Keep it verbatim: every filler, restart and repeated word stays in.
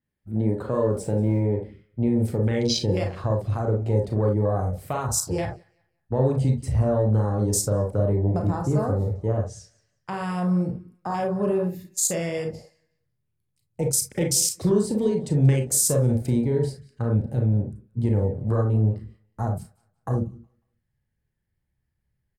new codes and new new information yeah. of how to get to where you are faster. Yeah. What would you tell now yourself that it would My be past different? Yes. Um, I would have said Ex- exclusively to make seven figures. Um, um, you know, running a, a